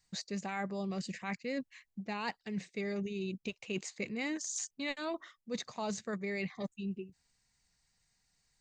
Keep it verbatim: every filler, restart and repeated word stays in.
most desirable and most attractive, that unfairly dictates fitness, you know, which calls for very unhealthy engagement.